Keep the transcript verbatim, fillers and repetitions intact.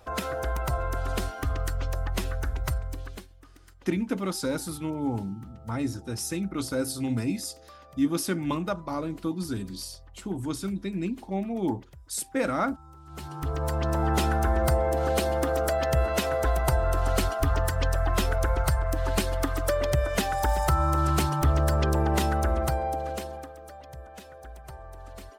trinta processos no... mais até cem processos no mês e você manda bala em todos eles. Tipo, você não tem nem como esperar.